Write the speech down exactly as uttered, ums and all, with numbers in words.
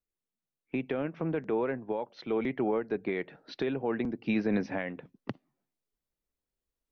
He turned from the door and walked slowly toward the gate, still holding the keys in his hand.